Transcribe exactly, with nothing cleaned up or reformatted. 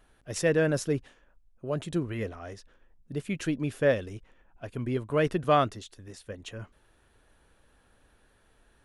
I said earnestly, I want you to realize that if you treat me fairly, I can be of great advantage to this venture.